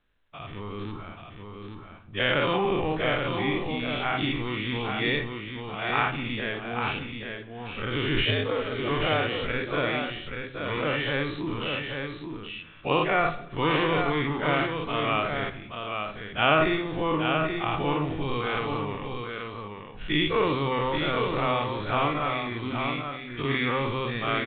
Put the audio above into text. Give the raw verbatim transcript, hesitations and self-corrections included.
Podcast tvojho dvojka dá si formu a formu rozhovorov. V týchto rozhovoroch sa rozprávajú s hlavnými ľuďmi, ktorí rozhodujú